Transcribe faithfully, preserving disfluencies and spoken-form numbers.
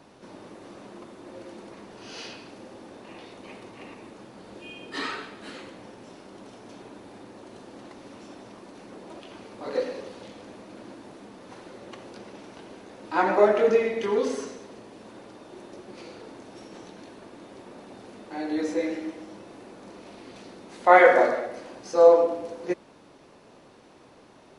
Okay. I am going to the tools and using Firebug. So